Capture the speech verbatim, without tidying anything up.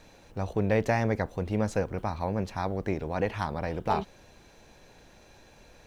แล้วคุณได้แจ้งไปกับคนที่มาเสิร์ฟหรือเปล่าเขาว่ามันช้าปกติหรือว่าได้ถามอะไรหรือเปล่า